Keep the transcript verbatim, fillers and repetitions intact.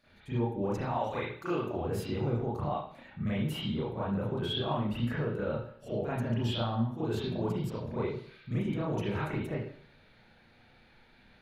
比如说国家奥会、各国的协会或 club、媒体有关的，或者是奥林匹克的伙伴赞助商，或者是国际总会。媒体端我觉得它可以再